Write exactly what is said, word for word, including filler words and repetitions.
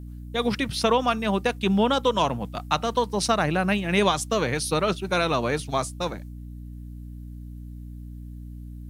या गोष्टी सर्वमान्य होत्या, किंबहुना तो नॉर्म होता. आता तो तसा राहिला नाही आणि हे वास्तव आहे, हे सरळ स्वीकारायला हवं, हे वास्तव आहे.